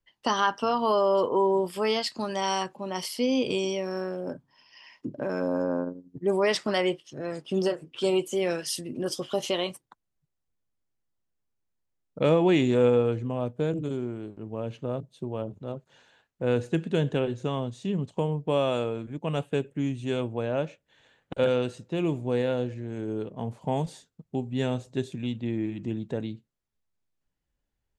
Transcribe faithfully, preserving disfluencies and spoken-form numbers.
par rapport au, au voyage qu'on a, qu'on a fait et euh, euh, le voyage qu'on avait, euh, qui nous a- qui avait été euh, celui- notre préféré. Euh, oui, euh, je me rappelle euh, le voyage là, ce voyage-là. Euh, c'était plutôt intéressant. Si je ne me trompe pas, euh, vu qu'on a fait plusieurs voyages, euh, c'était le voyage euh, en France ou bien c'était celui de, de l'Italie.